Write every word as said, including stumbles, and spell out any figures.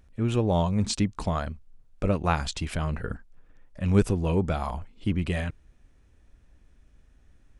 It was a long and steep climb, but at last he found her, and with a low bow he began